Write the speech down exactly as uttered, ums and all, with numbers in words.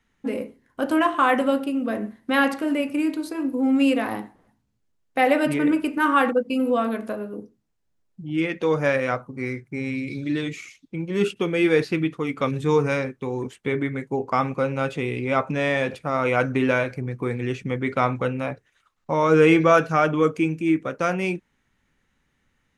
दे और थोड़ा hard working बन। मैं आजकल देख रही हूँ तू सिर्फ घूम ही रहा है। पहले बचपन ये में कितना हार्ड वर्किंग हुआ करता था तू। ये तो है आपके कि इंग्लिश इंग्लिश तो मेरी वैसे भी थोड़ी कमजोर है, तो उस पे भी मेरे को काम करना चाहिए। ये आपने अच्छा याद दिलाया कि मेरे को इंग्लिश में भी काम करना है। और रही बात हार्ड वर्किंग की, पता नहीं